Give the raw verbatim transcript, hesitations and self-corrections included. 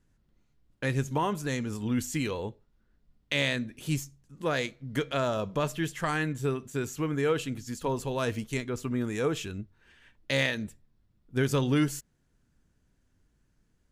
and his mom's name is Lucille, and he's like, uh, Buster's trying to, to swim in the ocean because he's told his whole life he can't go swimming in the ocean, and there's a loose